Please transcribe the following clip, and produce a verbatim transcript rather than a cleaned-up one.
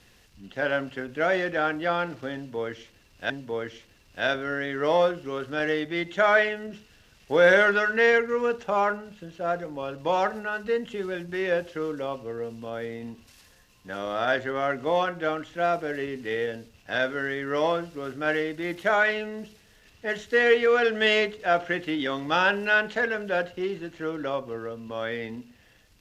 Tell him to dry it on yon whin bush and bush. Every rose, rosemary be times. Where there ne'er grew a thorn since Adam was born, and then she will be a true lover of mine. Now as you are going down Strawberry Lane, every rose, rosemary be times. It's there you will meet a pretty young man, and tell him that he's a true lover of mine.